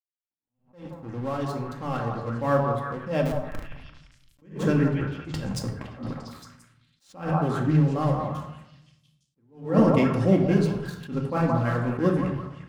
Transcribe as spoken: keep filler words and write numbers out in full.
For the rising tide of the barbarous bohemian, which under pretense of commerce stifles real knowledge, it will relegate the whole business to the quagmire of oblivion.